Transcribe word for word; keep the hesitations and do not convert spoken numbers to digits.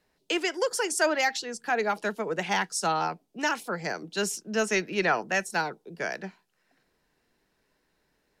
if it looks like somebody actually is cutting off their foot with a hacksaw, not for him. Just doesn't, you know, that's not good.